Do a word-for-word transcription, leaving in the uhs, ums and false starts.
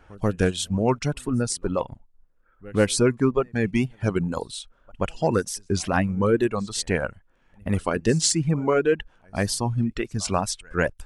for there is more dreadfulness below. Where Sir Gilbert may be, heaven knows, but Hollis is lying murdered on the stair, and if I didn't see him murdered, I saw him take his last breath.